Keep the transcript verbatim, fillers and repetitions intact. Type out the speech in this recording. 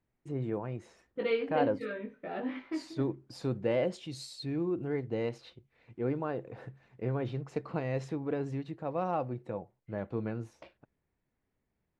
regiões? Três Cara, regiões, cara. Su Sudeste, Sul, Nordeste. Eu, ima eu imagino que você conhece o Brasil de cabo a rabo, então, né? Pelo menos.